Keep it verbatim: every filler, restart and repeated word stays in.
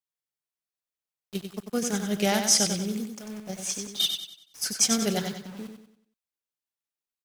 Il pose un regard sur les militants Basij, soutiens de la République.